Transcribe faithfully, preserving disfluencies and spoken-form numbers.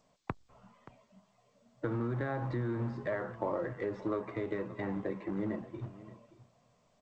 Bermuda Dunes Airport is located in the community.